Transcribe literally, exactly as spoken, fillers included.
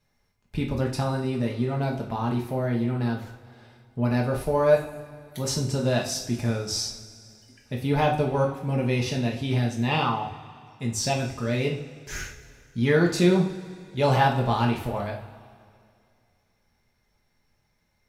people are telling you that you don't have the body for it, you don't have whatever for it, listen to this, because if you have the work motivation that he has now in seventh grade, year or two, you'll have the body for it.